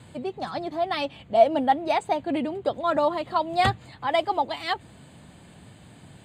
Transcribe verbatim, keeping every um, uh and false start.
chi tiết nhỏ như thế này để mình đánh giá xe có đi đúng chuẩn model hay không nha. Ở đây có một cái áo